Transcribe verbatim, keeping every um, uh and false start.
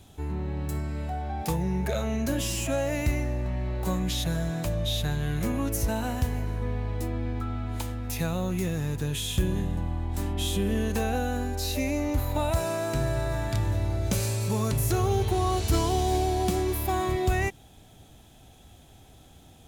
东港的水光闪闪如彩，跳跃的是诗的情怀。我走过东